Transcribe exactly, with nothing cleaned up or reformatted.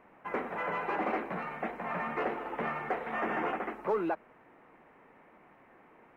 Con la